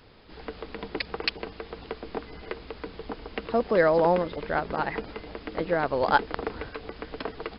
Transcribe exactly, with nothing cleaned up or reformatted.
Hopefully our old owners will drive by. They drive a lot.